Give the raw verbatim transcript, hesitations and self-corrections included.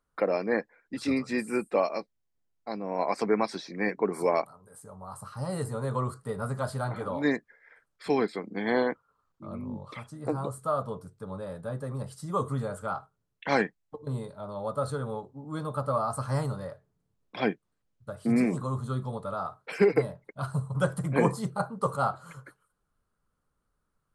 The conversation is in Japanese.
からね、一そうで日ずっす。とあ、あの、遊べますしね、ゴルフそうは。なんですよ。もう朝早いですよね、ゴルフって。なぜか知らんけど。ね、そうですよね。うん、あの、はちじはんスタートって言ってもね、だいたいみんなしちじ頃来るじゃないですか。はい、特に、あの、私よりも上の方は朝早いので、はい、だしちじにうん。ゴルフ場行こう思ったら、ね、あの、だいたい5はい、時半とか、